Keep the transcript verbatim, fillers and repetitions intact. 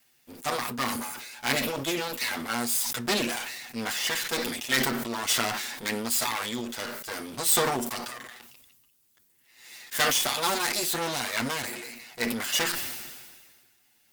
الأحضان. אני הודיעו حماس قبيلة نخشخت مثلثة بلاشة من مساعيوت مصر وقطر. خمسة على إسرائيل يا ماري اتمخشخت